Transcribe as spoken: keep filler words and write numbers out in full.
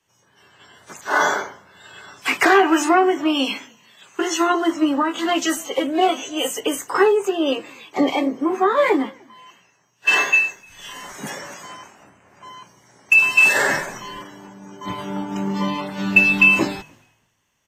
My God, what's wrong with me? What is wrong with me? Why can't I just admit he is, is crazy and, and move on?